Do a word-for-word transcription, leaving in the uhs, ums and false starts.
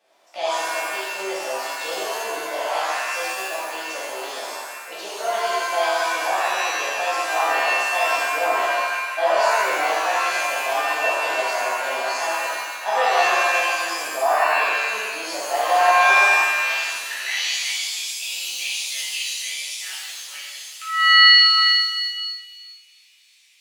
Guys, completion results genuinely mean that I have successfully completed the mission, which is probably depends more on to the offensive army instead of the warrior. That was to remind countries of the planning working as an Antonio Santos. Other random strategies involved the quick use of radar and